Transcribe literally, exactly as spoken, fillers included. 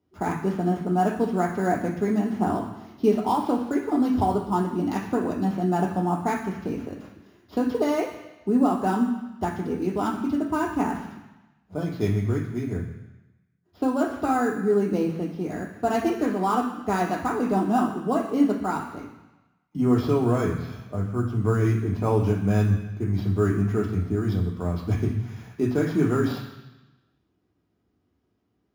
practice and as the medical director at Victory Men's Health, he is also frequently called upon to be an expert witness in medical malpractice cases. So today, we welcome Doctor David Yablonsky to the podcast. Thanks, Amy. Great to be here. So let's start really basic here, but I think there's a lot of guys that probably don't know. What is a prostate? You are so right. I've heard some very intelligent men give me some very interesting theories on the prostate. It's actually a very